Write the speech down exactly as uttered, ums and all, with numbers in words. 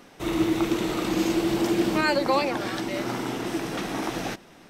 Ah, they're going around it.